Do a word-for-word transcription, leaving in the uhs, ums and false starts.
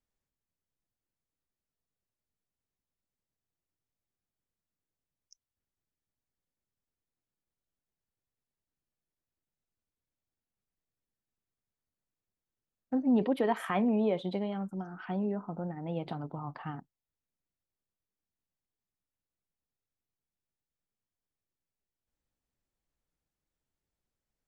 但是你不觉得韩语也是这个样子吗？韩语有好多男的也长得不好看。